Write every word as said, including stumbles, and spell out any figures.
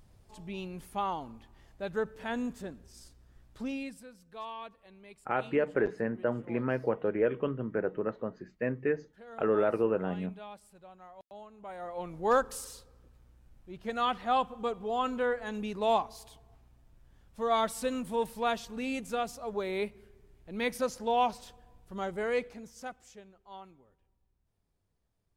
being found, that repentance pleases God and makes Apia presenta un clima ecuatorial con temperaturas consistentes a lo largo del año. By our own works, we cannot help but wander and be lost. For our sinful flesh leads us away and makes us lost from our very conception onward.